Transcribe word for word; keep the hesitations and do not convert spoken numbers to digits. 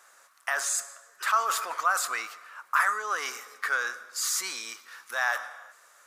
As Tyler spoke last week, I really could see that